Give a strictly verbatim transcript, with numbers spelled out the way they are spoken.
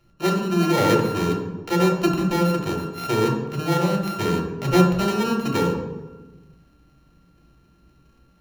What do you like, sir? I want to be answer, sir, to what I said about ten years ago.